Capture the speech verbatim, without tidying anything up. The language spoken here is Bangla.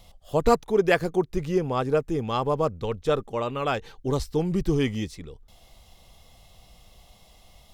হঠাৎ করে দেখা করতে গিয়ে মাঝরাতে মা বাবার দরজার কড়া নাড়ায় ওরা স্তম্ভিত হয়ে গিয়েছিল।